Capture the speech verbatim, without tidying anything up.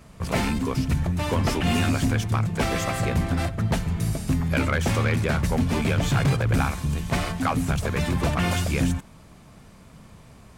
Los dominicos consumían las tres partes de su hacienda. El resto de ella concluía en sayo de velarte, calzas de velludo para las fiestas.